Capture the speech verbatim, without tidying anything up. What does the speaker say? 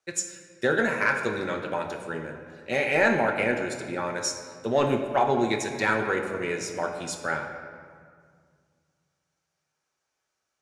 It's they're gonna have to lean on Devonta Freeman a and Mark Andrews, to be honest. The one who probably gets a downgrade for me is Marquise Brown.